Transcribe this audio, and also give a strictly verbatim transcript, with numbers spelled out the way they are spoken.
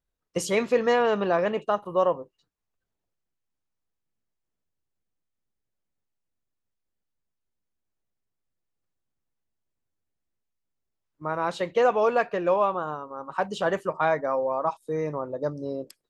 تسعين في المية من الاغاني بتاعته ضربت. ما انا عشان كده بقول لك اللي هو ما ما ما حدش عارف له حاجه، هو راح فين ولا جه منين.